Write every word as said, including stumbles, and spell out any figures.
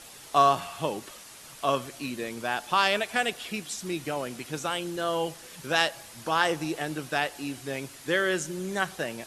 a hope of eating that pie, and it kind of keeps me going because I know that by the end of that evening, there is nothing